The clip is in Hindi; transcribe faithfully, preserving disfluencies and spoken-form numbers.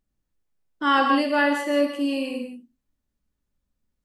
हाँ, अगली बार से कि